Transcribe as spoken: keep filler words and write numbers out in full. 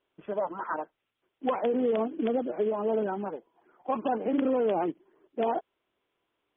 shabaab ma arag wax xiriir naga dhexeeyaan walaalaha mare qofkaan xiriir leeyahay